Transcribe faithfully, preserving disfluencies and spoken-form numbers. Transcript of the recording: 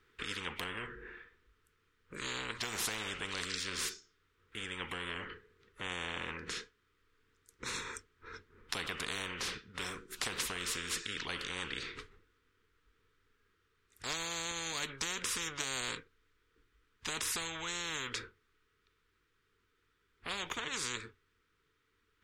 eating a burger. Eh, doesn't say anything, like he's just eating a burger. And like at the end, the catchphrase is "Eat like Andy." Oh, I did see that. That's so weird. Oh, crazy.